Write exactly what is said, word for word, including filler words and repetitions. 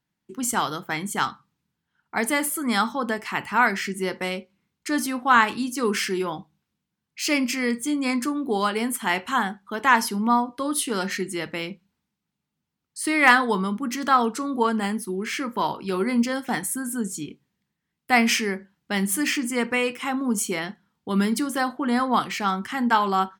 不小的反响。而在四年后的卡塔尔世界杯，这句话依旧适用。甚至今年中国连裁判和大熊猫都去了世界杯。虽然我们不知道中国男足是否有认真反思自己，但是本次世界杯开幕前，我们就在互联网上看到了